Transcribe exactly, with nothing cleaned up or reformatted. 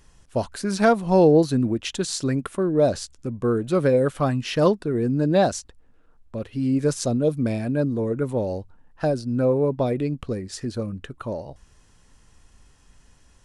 Foxes have holes in which to slink for rest, the birds of air find shelter in the nest. But he, the Son of Man and Lord of all, has no abiding place his own to call.